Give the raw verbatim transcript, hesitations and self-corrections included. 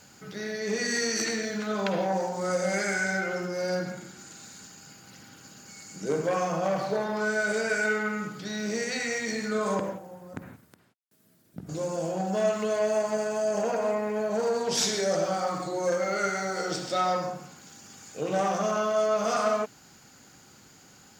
Vino verde debajo del pino, domano se acuesta la